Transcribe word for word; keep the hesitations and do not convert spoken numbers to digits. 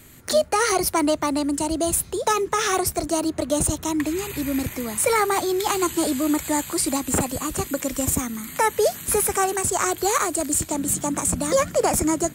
Kita harus pandai-pandai mencari besti tanpa harus terjadi pergesekan dengan ibu mertua. Selama ini anaknya ibu mertuaku sudah bisa diajak bekerja sama. Tapi sesekali masih ada aja bisikan-bisikan tak sedap yang tidak sengaja